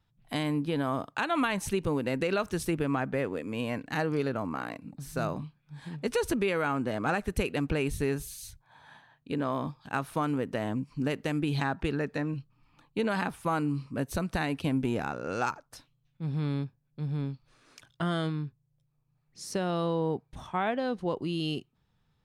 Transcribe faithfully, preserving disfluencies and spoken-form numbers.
And, you know, I don't mind sleeping with them. They love to sleep in my bed with me, and I really don't mind. So mm-hmm. it's just to be around them. I like to take them places, you know, have fun with them, let them be happy, let them, you know, have fun. But sometimes it can be a lot. Mm-hmm. Mm-hmm. Um, so part of what we